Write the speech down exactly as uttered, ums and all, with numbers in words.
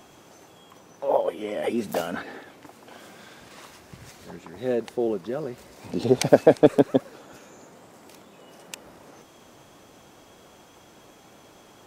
Oh yeah, he's done. There's your head full of jelly. Yeah.